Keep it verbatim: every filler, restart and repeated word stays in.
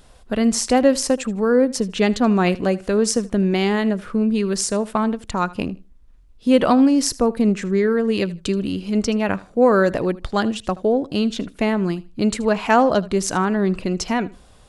But instead of such words of gentle might like those of the man of whom he was so fond of talking, he had only spoken drearily of duty, hinting at a horror that would plunge the whole ancient family into a hell of dishonor and contempt.